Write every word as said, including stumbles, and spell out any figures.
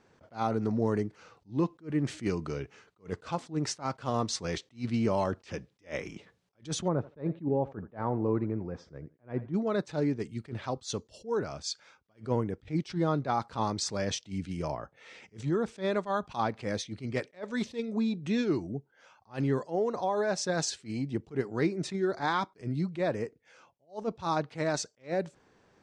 out in the morning, look good and feel good. Go to cufflinks.com slash DVR today. I just want to thank you all for downloading and listening. And I do want to tell you that you can help support us by going to patreon.com slash DVR. If you're a fan of our podcast, you can get everything we do on your own R S S feed. You put it right into your app and you get it. All the podcasts ad